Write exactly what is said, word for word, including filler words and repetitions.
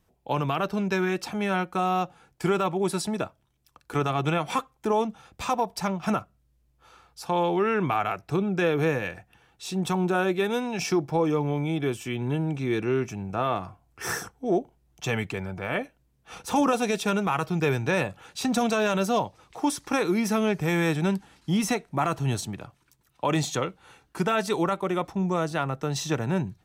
어느 마라톤 대회에 참여할까 들여다보고 있었습니다. 그러다가 눈에 확 들어온 팝업창 하나. 서울 마라톤 대회. 신청자에게는 슈퍼 영웅이 될 수 있는 기회를 준다. 오, 재밌겠는데? 서울에서 개최하는 마라톤 대회인데 신청자에 한해서 코스프레 의상을 대여해주는 이색 마라톤이었습니다. 어린 시절 그다지 오락거리가 풍부하지 않았던 시절에는